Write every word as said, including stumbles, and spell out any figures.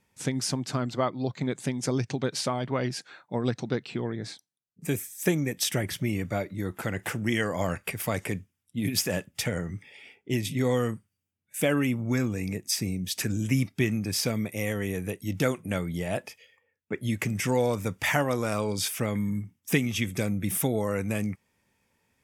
things sometimes about looking at things a little bit sideways or a little bit curious. The thing that strikes me about your kind of career arc, if I could use that term, is you're very willing, it seems, to leap into some area that you don't know yet, but you can draw the parallels from things you've done before and then